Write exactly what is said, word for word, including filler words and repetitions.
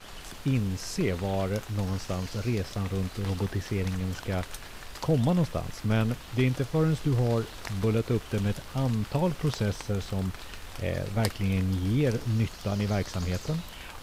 inse var någonstans resan runt robotiseringen ska komma någonstans. Men det är inte förrän du har bullat upp det med ett antal processer som eh, verkligen ger nyttan i verksamheten